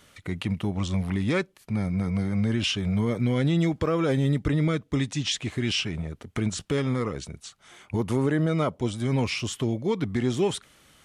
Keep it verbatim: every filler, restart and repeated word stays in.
каким-то образом влиять на, на, на решение, но, но они не управляют, они не принимают политических решений. Это принципиальная разница. Вот во времена после девяносто шестого года Березовский